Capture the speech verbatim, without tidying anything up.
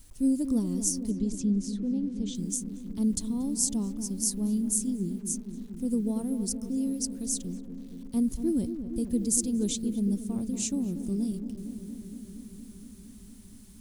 Through the glass could be seen swimming fishes and tall stalks of swaying seaweeds, for the water was clear as crystal, and through it they could distinguish even the farther shore of the lake.